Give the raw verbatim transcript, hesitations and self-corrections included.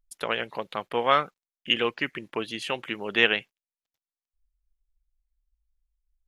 Historien contemporain, il occupe une position plus modérée.